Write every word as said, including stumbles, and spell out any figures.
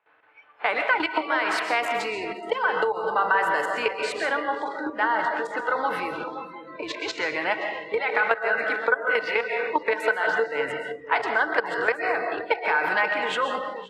É, ele tá ali com uma espécie de zelador numa base da C I A, esperando uma oportunidade para ser promovido. Eis que chega, né? Ele acaba tendo que proteger o personagem do Desi. A dinâmica dos dois é impecável, né? Aquele jogo